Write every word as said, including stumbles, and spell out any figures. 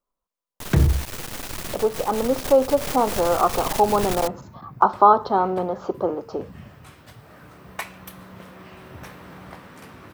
It is the administrative center of the homonymous Afatam municipality.